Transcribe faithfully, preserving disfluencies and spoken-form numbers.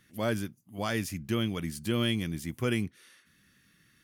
Why is it? Why is he doing what he's doing? And is he putting